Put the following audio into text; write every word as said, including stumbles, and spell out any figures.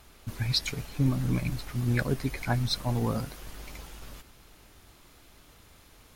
In prehistoric human remains from Neolithic times onward.